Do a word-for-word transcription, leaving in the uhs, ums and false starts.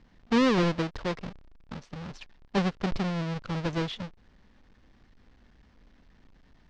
"Who are they talking?" asked the master, as if continuing the conversation.